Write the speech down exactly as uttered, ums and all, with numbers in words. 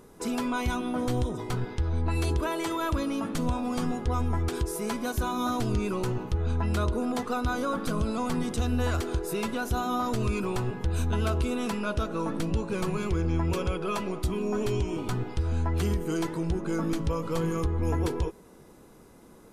Tima yangu ni kweli wewe ni mtu wa muhimu kwangu, sijasahau hilo. Nakumbuka na yote unonitendea, sijasahau hilo. Lakini nataka ukumbuke wewe ni mwanadamu tu, hivyo ikumbuke mipaka yako.